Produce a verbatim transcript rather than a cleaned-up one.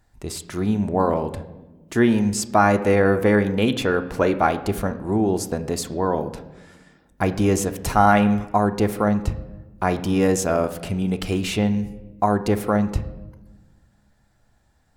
This dream world. Dreams, by their very nature, play by different rules than this world. Ideas of time are different. Ideas of communication are different.